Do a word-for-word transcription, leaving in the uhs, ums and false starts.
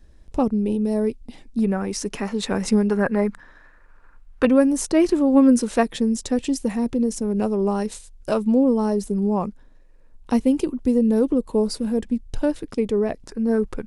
Pardon me, Mary, you know I used to catechize you under that name. But when the state of a woman's affections touches the happiness of another life, of more lives than one, I think it would be the nobler course for her to be perfectly direct and open,